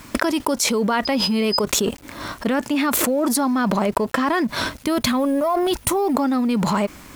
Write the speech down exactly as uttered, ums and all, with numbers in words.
बेकरीको छेउबाट हिँडेको थिएँ र त्यहाँ फोहोर जम्मा भएको कारण त्यो ठाउँ नमिठो गनाउने भयो।